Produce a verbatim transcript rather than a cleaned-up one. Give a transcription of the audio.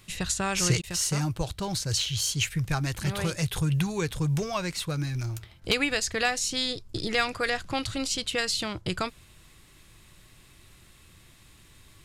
faire ça, j'aurais dû faire ça. C'est important, ça, si, si je puis me permettre, être, oui. être doux, être bon avec soi-même. Et oui, parce que là, si il est en colère contre une situation et quand